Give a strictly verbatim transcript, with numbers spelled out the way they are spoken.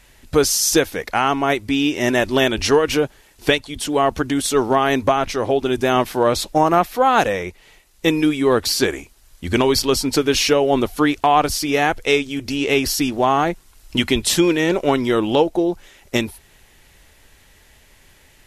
Pacific. I might be in Atlanta, Georgia. Thank you to our producer, Ryan Botcher, holding it down for us on our Friday in New York City. You can always listen to this show on the free Odyssey app, A U D A C Y. You can tune in on your local and